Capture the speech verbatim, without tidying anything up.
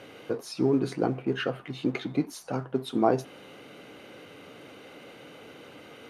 Station des landwirtschaftlichen Kredits tagte zumeist